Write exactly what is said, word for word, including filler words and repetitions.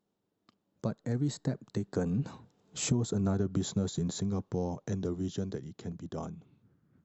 But every step taken shows another business in Singapore and the region that it can be done.